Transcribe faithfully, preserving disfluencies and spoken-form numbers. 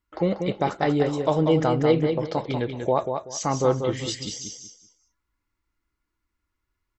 Le balcon est par ailleurs orné d'un aigle portant une croix, symbole de justice.